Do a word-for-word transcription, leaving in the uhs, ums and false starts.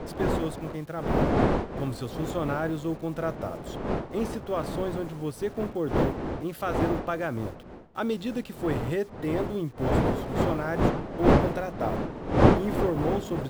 as pessoas com quem trabalha, como seus funcionários ou contratados, em situações onde você concordou em fazer o pagamento, à medida que foi retendo o imposto dos funcionários ou contratado, e informou sobre